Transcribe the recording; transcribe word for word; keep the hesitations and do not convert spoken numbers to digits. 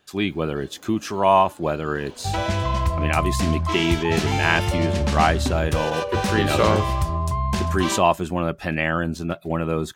league, whether it's Kucherov, whether it's, I mean, obviously McDavid and Matthews and Draisaitl. Kaprizov. Kaprizov is one of the Panarins and one of those